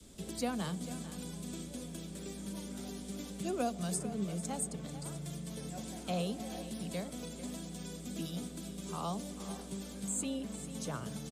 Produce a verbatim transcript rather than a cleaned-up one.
Jonah. Who wrote most of the New Testament? A. Peter, B. Paul, C. John.